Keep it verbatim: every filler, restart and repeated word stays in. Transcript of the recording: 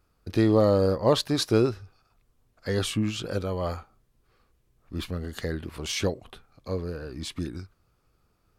Det var også det sted, at jeg synes, at der var, hvis man kan kalde det for sjovt, at være i spillet.